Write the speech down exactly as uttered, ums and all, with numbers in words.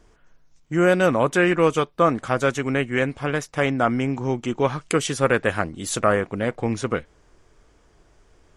유엔은 어제 이루어졌던 가자지군의 유엔 팔레스타인 난민구호기구 학교시설에 대한 이스라엘군의 공습을